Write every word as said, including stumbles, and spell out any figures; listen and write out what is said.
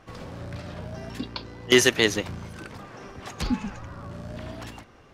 Easy peasy.